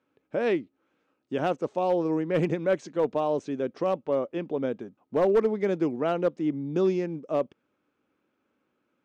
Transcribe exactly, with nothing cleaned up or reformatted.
Hey, you have to follow the Remain in Mexico policy that Trump uh, implemented. Well, what are we going to do? Round up the million uh,